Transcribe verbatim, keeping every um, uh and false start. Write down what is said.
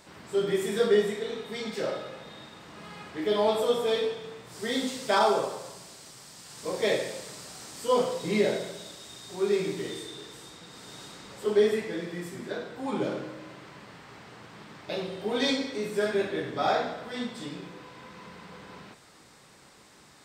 So this is a basically quencher. We can also say quench tower. Okay. So here cooling takes place. So basically this is a cooler. And cooling is generated by quenching